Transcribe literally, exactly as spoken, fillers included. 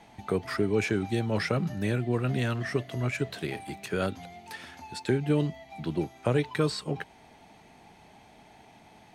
Gick upp sju och tjugo i morse, ner går den igen sjutton och tjugotre ikväll. I studion Dodo Parikas och